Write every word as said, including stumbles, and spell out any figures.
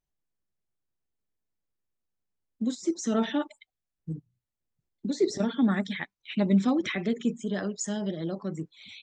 بصي بصراحة بصي بصراحة معاكي حق، احنا بنفوت حاجات كتيرة قوي بسبب العلاقة دي.